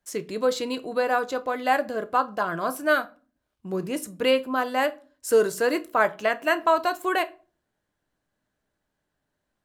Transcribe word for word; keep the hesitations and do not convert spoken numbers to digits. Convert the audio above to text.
City बशींनी उबें रावचें पडल्यार धरपाक दांडोच ना. मदींच ब्रेक मारल्यार सरसरीत फाटल्यांतल्यान पावतात फुडें.